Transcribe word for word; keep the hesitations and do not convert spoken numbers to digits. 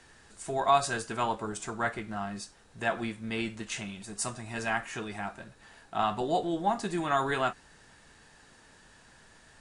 for us as developers to recognize that we've made the change, that something has actually happened. Uh, but what we'll want to do in our real app